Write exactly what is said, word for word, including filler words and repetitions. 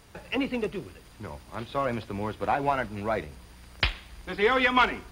Anything to do with it? No, I'm sorry, Mister Moores, but I want it in writing. Does he owe you money?